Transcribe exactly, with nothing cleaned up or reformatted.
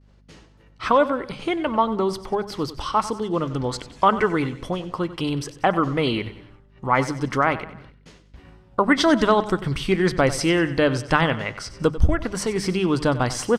However, hidden among those ports was possibly one of the most underrated point-and-click games ever made, Rise of the Dragon. Originally developed for computers by Sierra Dev's Dynamix, the port to the Sega C D was done by Slift